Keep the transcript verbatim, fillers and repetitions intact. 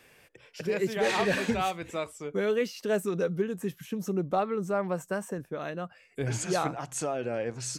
Stressiger Abend mit David, sagst du. Wir richtig Stress und da bildet sich bestimmt so eine Bubble und sagen, was ist das denn für einer? Ja. Was ist das ja. für ein Atze, Alter, ey? Was